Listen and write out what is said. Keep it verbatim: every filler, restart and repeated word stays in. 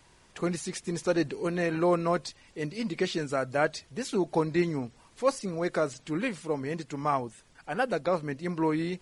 twenty sixteen started on a low note, and indications are that this will continue, forcing workers to live from hand to mouth. Another government employee